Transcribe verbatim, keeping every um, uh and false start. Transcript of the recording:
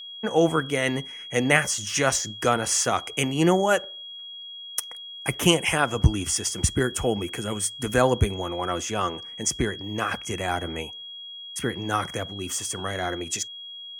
and over again, and that's just gonna suck. And you know what? I can't have a belief system. Spirit told me, because I was developing one when I was young, and Spirit knocked it out of me. Spirit knocked that belief system right out of me. Just